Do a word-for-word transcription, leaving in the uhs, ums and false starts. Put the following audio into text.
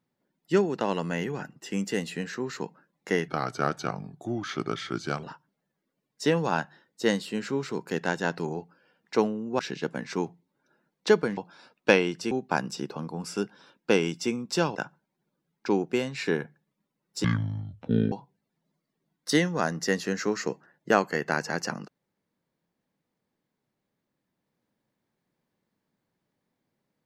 又到了每晚听建勋叔叔给大家讲故事的时间了。今晚建勋叔叔给大家读《中外史》这本书。这本书北京出版集团公司北京教的，主编是金波。今晚建勋叔叔要给大家讲的